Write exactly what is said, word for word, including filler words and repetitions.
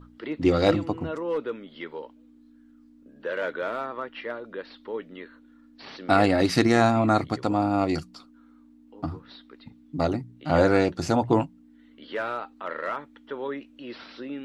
пред всем народом его. Дорога в очах Господних смерть. Ah, y ahí sería una respuesta más abierta. Ah, ¿vale? A ver, empecemos con... Я раб твой и сын